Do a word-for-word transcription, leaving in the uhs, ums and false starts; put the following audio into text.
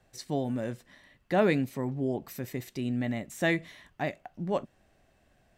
form of going for a walk for fifteen minutes. So I what